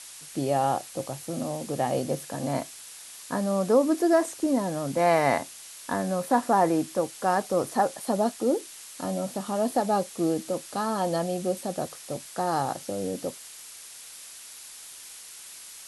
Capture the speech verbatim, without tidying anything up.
ピアとかそのぐらいですかね。あの動物が好きなので、あのサファリとか、あと砂漠、あのサハラ砂漠とかナミブ砂漠とか、そういうと